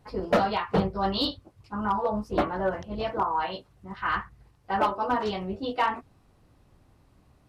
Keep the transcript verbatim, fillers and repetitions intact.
ถึงเราอยากเรียนตัวนี้น้องๆลงสีมาเลยให้เรียบร้อยนะคะแล้วเราก็มาเรียนวิธีการ